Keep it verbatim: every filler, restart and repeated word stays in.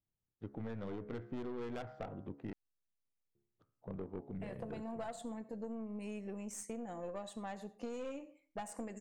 de comer não. Eu prefiro ele assado do que quando eu vou comer. Eu também não gosto muito do milho em si, não. Eu gosto mais do que das comidas